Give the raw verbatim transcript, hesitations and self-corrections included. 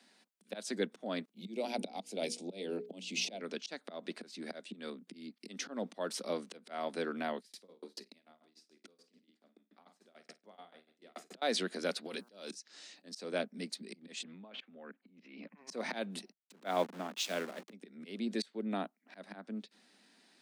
That's a good point. You don't have the oxidized layer once you shatter the check valve because you have, you know, the internal parts of the valve that are now exposed, and obviously those can become oxidized by the oxidizer because that's what it does. And so that makes ignition much more easy. So had the valve not shattered, I think that maybe this would not have happened.